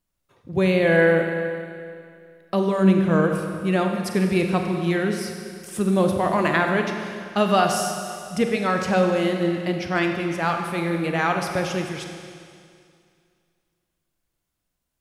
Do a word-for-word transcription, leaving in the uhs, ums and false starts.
where a learning curve, you know, it's going to be a couple years for the most part, on average, of us dipping our toe in and, and trying things out and figuring it out, especially if you're